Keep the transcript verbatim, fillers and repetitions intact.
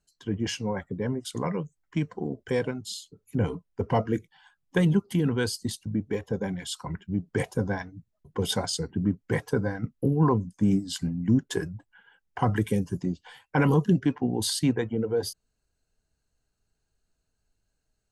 traditional academics, a lot of people, parents, you know, the public, they look to universities to be better than Eskom, to be better than Bosasa, to be better than all of these looted public entities. And I'm hoping people will see that university